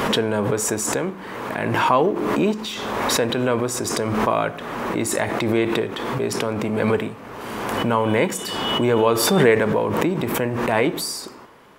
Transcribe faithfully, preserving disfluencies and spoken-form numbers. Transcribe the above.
central nervous system and how each central nervous system part is activated based on the memory. Now next, we have also read about the different types